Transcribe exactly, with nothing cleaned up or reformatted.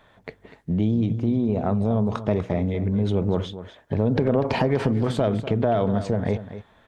دي دي أنظمة مختلفة يعني بالنسبة للبورصة. لو أنت جربت حاجة في البورصة قبل كده، أو مثلا إيه